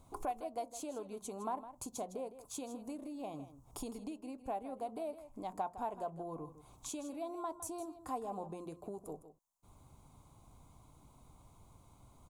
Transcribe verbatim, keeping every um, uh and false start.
pradek gachiel odiochieng' mar tich adek chieng' dhi rieny kind digri prariyo gadek nyaka apar gaboro. Chieng' rieny matin ka yamo bende kutho.